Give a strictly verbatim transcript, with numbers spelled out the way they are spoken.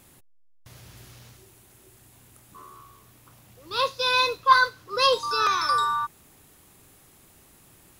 Mission completion!